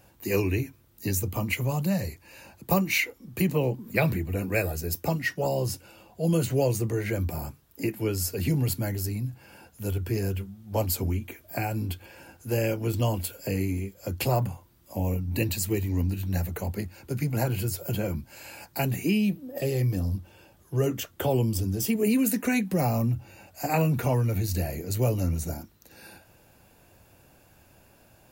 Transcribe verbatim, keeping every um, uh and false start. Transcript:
The oldie is the Punch of our day. Punch, people, young people don't realise this, Punch was, almost was the British Empire. It was a humorous magazine that appeared once a week, and there was not a, a club or a dentist's waiting room that didn't have a copy, but people had it at home. And he, A A Milne, wrote columns in this. He, he was the Craig Brown, Alan Coren of his day, as well known as that.